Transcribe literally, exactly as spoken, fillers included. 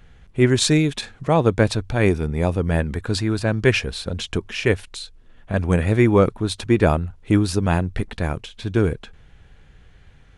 He received rather better pay than the other men because he was ambitious and took shifts, and when heavy work was to be done, he was the man picked out to do it.